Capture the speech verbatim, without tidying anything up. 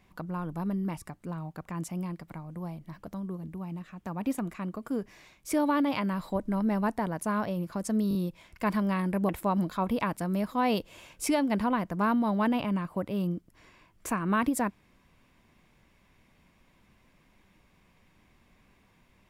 กับเราหรือว่ามันแมทช์กับเรากับการใช้งานกับเราด้วยนะก็ต้องดูกันด้วยนะคะแต่ว่าที่สำคัญก็คือเชื่อว่าในอนาคตเนาะแม้ว่าแต่ละเจ้าเองเขาจะมีการทำงานระบบฟอร์มของเขาที่อาจจะไม่ค่อยเชื่อมกันเท่าไหร่แต่ว่ามองว่าในอนาคตเองสามารถที่จะ